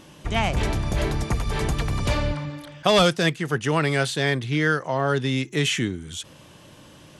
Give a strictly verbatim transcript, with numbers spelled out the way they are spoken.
day. Hello, thank you for joining us, and here are the issues.